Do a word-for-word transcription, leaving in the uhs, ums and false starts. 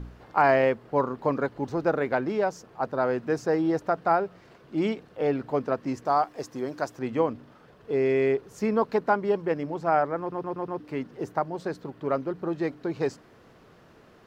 eh, por, con recursos de regalías a través de C I estatal y el contratista Steven Castrillón. Eh, sino que también venimos a dar la nota no, no, no, que estamos estructurando el proyecto y gestionando